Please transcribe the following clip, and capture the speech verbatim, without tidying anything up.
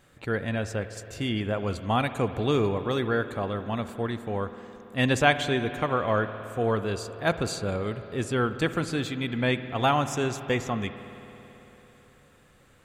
Acura N S X T. That was Monaco Blue, a really rare color, one of forty-four. And it's actually the cover art for this episode. Is there differences you need to make, allowances based on the